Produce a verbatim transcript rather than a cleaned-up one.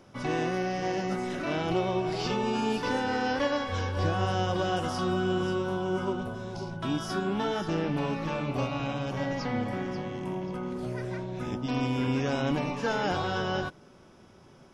あの日から変わらず、いつまでも変わらず、いられた